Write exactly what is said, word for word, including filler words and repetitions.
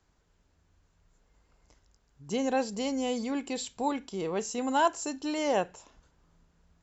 день рождения юльки шпульки восемнадцать лет